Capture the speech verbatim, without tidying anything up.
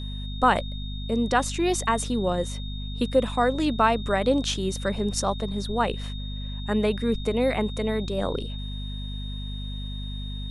But, industrious as he was, he could hardly buy bread and cheese for himself and his wife, and they grew thinner and thinner daily.